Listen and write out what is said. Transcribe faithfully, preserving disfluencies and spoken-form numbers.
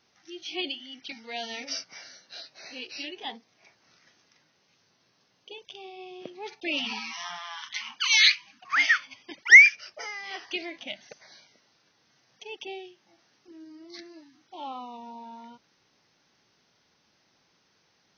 You tried to eat your brother. Wait, do it again. Okay, where's Brady? Give her a kiss. K K. Aww.